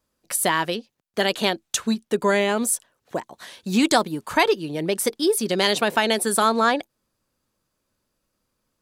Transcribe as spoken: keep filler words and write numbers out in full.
savvy? That I can't tweet the grams? Well, U W Credit Union makes it easy to manage my finances online